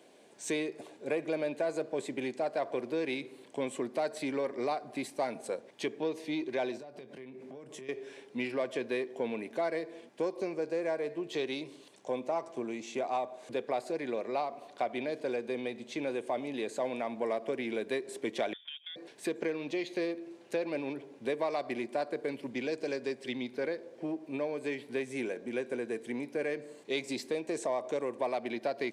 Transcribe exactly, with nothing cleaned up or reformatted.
Se reglementează posibilitatea acordării consultațiilor la distanță, ce pot fi realizate prin orice mijloace de comunicare, tot în vederea reducerii contactului și a deplasărilor la cabinetele de medicină de familie sau în ambulatoriile de specialitate. Se prelungește termenul de valabilitate pentru biletele de trimitere cu nouăzeci de zile, biletele de trimitere existente sau a căror valabilitate